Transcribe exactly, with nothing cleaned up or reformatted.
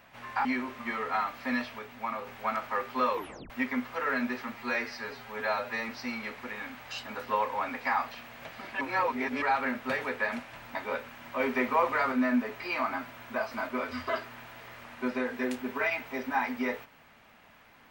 You, you're uh, finished with one of one of her clothes. You can put her in different places without them seeing you put it in, in the floor or on the couch. Okay. You know, get grab it and play with them, not good. Or if they go grab it and then they pee on them, that's not good. Because their, their, the brain is not yet